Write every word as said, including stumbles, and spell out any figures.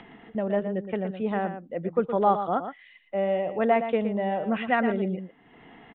ولازم نتكلم فيها بكل طلاقة، ولكن راح نعمل